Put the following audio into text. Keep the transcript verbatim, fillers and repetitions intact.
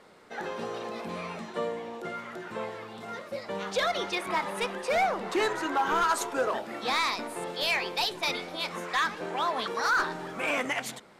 Jody just got sick, too. Tim's in the hospital. Yeah, it's scary. They said he can't stop growing up. Man, that's